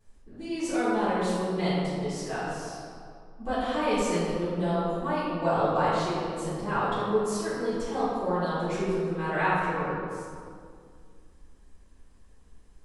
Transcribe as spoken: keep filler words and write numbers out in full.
These are matters for men to discuss. But Hyacinth would know quite well why she had been sent out, and would certainly tell Coronel the truth of the matter afterwards.